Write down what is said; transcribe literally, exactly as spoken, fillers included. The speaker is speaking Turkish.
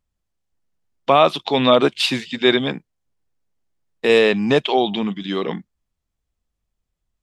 Bazı konularda çizgilerimin e, net olduğunu biliyorum.